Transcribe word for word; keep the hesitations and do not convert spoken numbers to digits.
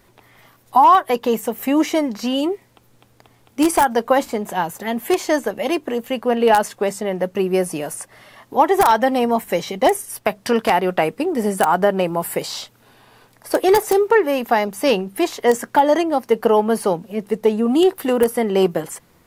or a case of fusion gene? These are the questions asked, and fish is a very frequently asked question in the previous years. What is the other name of fish? It is spectral karyotyping. This is the other name of fish. So in a simple way, if I am saying fish is coloring of the chromosome with the unique fluorescent labels,